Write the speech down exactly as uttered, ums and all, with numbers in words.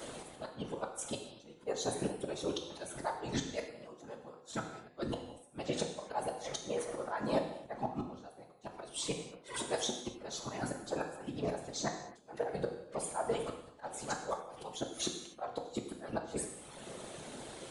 Ostatni Włocki, czyli pierwsza z tych, które się uczy przez krawę i grzbiet, nie uczymy podnieków. Będziecie pokazać, że nie jest pływanie, jaką można z niego czerpać przyjemność. Przede wszystkim też mając religii elastyczne, prawie do posady i koncentracji na łapach, to przede wszystkim warto ci wyglądać jest